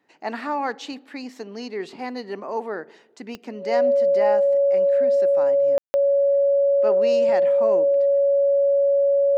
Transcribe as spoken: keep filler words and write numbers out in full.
and how our chief priests and leaders handed him over to be condemned to death and crucified him. But we had hoped